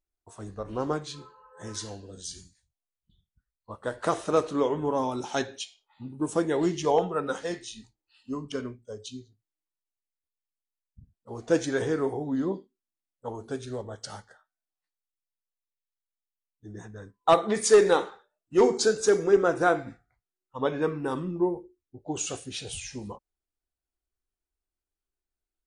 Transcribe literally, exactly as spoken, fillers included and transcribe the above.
وفي برنامج hizi umra zima. Wakakathratul umra wal hajj, mkifanya wingi wa umra na haji yumjanu tajiri. Na utajiri hero huyo na utajiri wa mataka. Ni hadani. Arnitsena youtsense mwema dhambi amali namna mro ukusafisha shuma.